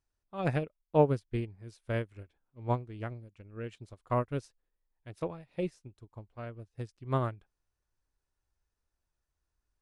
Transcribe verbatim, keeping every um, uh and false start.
I had always been his favorite among the younger generations of Carters, and so I hastened to comply with his demand.